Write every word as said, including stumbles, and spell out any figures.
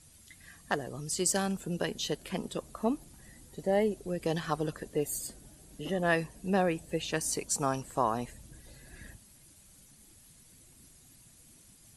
Hello, I'm Suzanne from boat shed kent dot com. Today we're going to have a look at this Jeanneau Merry Fisher six nine five.